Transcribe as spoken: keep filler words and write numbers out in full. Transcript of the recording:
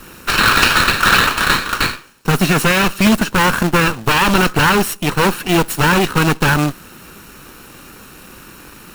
Das ist ein sehr vielversprechender, warmer Applaus. Ich hoffe, ihr zwei könnt dem